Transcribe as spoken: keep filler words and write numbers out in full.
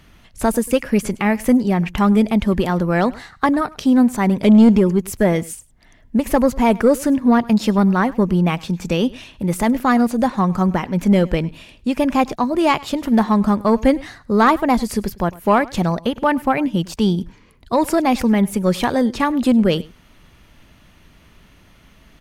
Sources say Christian Eriksen, Jan Vertonghen and Toby Alderweireld are not keen on signing a new deal with Spurs. Mixed doubles pair Goh Soon Hwan and Siobhan Lai will be in action today in the semi-finals of the Hong Kong Badminton Open. You can catch all the action from the Hong Kong Open live on Astro Supersport four, channel eight one four in H D. Also, national men's single shotler Cham Jun Wei